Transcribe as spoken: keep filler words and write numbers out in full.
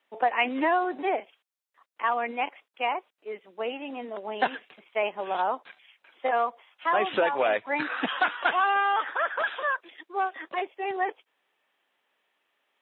But I know this. Our next guest is waiting in the wings to say hello. So how nice about segue. We bring... uh, well, I say let's